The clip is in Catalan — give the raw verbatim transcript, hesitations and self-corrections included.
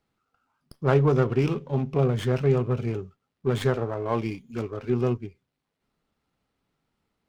L'aigua d'abril omple la gerra i el barril, la gerra de l'oli i el barril del vi.